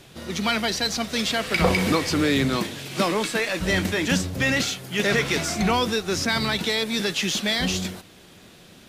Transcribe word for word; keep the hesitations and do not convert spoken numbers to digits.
Would you mind if I said something, Chef, or no? Not to me, you know. No, don't say a damn thing. Just finish your if, tickets. You know the, the salmon I gave you that you smashed?